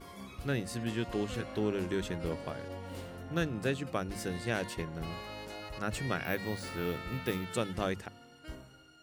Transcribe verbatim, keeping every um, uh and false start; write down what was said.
那你是不是就多多了六千多块？那你再去把你省下的钱呢，拿去买 iPhone 十二，你等于赚到一台。